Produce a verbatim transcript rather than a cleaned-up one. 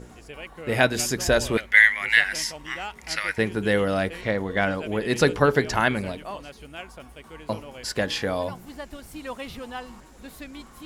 they had this success with Baron von Ness. So I think that they were like, hey, we got to, it's like perfect timing, like, oh, sketch show.